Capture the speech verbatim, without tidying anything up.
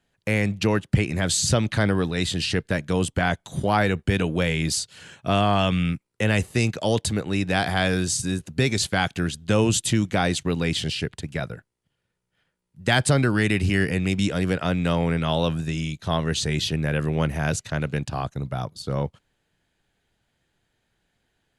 and George Paton have some kind of relationship that goes back quite a bit of ways. Um, and I think ultimately that has the biggest factor is those two guys' relationship together. That's underrated here and maybe even unknown in all of the conversation that everyone has kind of been talking about. So